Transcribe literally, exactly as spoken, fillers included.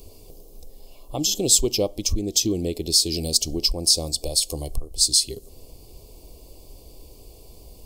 I'm just going to switch up between the two and make a decision as to which one sounds best for my purposes here.